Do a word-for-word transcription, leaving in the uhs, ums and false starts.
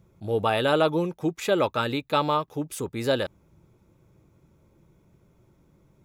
मोबायला लागून खुबश्या लोकांलीं कामां खूब सोंपीं जाल्यांत.